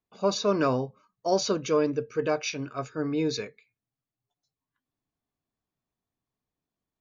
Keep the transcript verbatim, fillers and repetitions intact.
Hosono also joined the production of her music.